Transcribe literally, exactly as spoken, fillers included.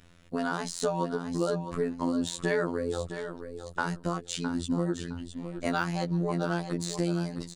When I saw the blood print on the stair rail, I thought she was murdered, and I had more than I could stand.